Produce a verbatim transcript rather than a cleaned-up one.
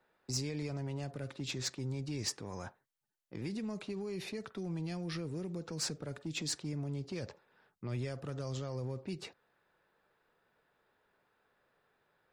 Зелье на меня практически не действовало. Видимо, к его эффекту у меня уже выработался практически иммунитет, но я продолжал его пить.